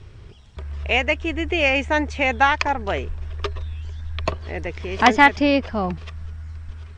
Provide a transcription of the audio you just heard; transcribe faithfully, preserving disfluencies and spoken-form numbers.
ए देखी दीदी ऐसा छेदा करबे। ए देखिए। अच्छा ठीक हो।